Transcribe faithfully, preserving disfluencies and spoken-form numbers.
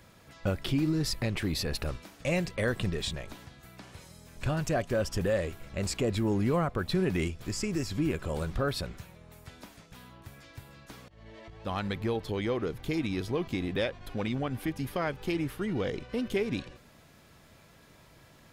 a keyless entry system, and air conditioning. Contact us today and schedule your opportunity to see this vehicle in person. Don McGill Toyota of Katy is located at twenty-one fifty-five Katy Freeway in Katy.